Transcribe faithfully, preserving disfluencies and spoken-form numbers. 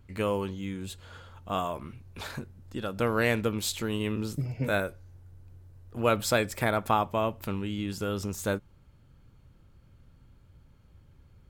go and use, um, you know, the random streams mm-hmm. that websites kind of pop up, and we use those instead.